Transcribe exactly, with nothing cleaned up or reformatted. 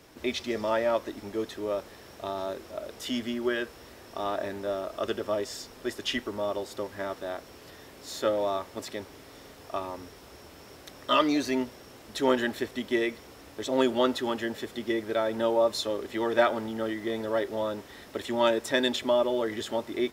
H D M I out that you can go to a, a, a T V with, uh, and uh, other device, at least the cheaper models, don't have that. So uh, once again, um, I'm using two hundred fifty gig. There's only one two hundred fifty gig that I know of, so if you order that one, you know you're getting the right one. But if you want a ten inch model, or you just want the eight